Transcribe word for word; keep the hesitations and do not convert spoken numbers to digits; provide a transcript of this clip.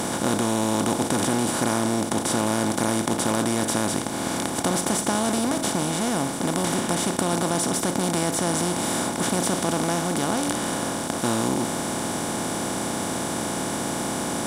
do, do otevřených chrámů po celém kraji, po celé diecézi. V tom jste stále výjimeční, že jo? Nebo vaši kolegové z ostatních diecézí už něco podobného dělají?